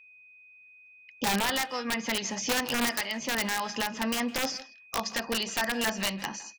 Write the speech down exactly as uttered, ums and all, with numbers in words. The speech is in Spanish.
La mala comercialización y una carencia de nuevos lanzamientos obstaculizaron las ventas.